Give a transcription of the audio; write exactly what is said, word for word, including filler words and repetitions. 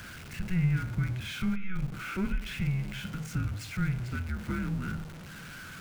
Today I'm going to show you how to change the strings on your violin.